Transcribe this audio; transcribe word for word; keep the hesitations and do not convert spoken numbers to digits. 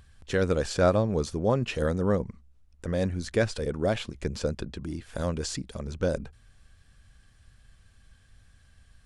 The chair that I sat on was the one chair in the room. The man whose guest I had rashly consented to be found a seat on his bed.